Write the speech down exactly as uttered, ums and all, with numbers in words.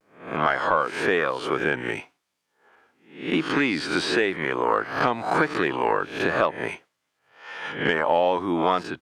My heart fails within me. Be pleased to save me, Lord. Come quickly, Lord, to help me. May all who want to